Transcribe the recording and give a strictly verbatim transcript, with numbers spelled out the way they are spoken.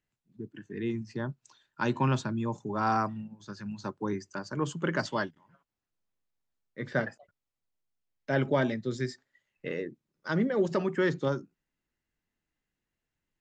de preferencia. Ahí con los amigos jugamos, hacemos apuestas, algo súper casual, ¿no? Exacto, tal cual. Entonces, eh, a mí me gusta mucho esto.